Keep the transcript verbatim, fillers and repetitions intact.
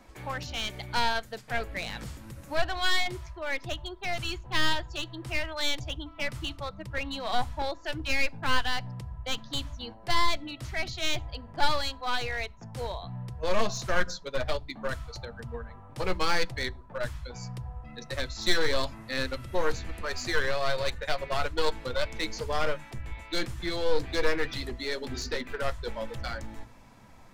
portion of the program. We're the ones who are taking care of these cows, taking care of the land, taking care of people to bring you a wholesome dairy product that keeps you fed, nutritious, and going while you're in school. Well, it all starts with a healthy breakfast every morning. One of my favorite breakfasts is to have cereal, and of course, with my cereal, I like to have a lot of milk, but that takes a lot of good fuel and good energy to be able to stay productive all the time.